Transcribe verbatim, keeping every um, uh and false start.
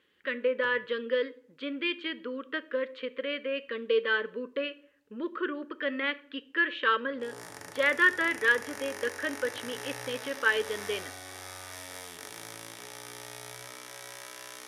कंडेदार जंगल जिं'दे च दूर तक्कर छितरे दे कंडेदार बूह्टे, मुक्ख रूप कन्नै किक्कर शामल न, जैदातर राज्य दे दक्खन पच्छमी हिस्सें च पाए जंदे न।